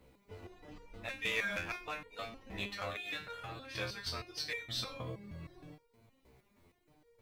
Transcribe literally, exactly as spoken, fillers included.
And they uh, have like the Newtonian uh, physics on this game, so